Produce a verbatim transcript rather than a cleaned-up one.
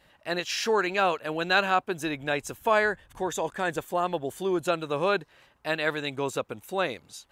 and it's shorting out. And when that happens, it ignites a fire. Of course, all kinds of flammable fluids under the hood, and everything goes up in flames.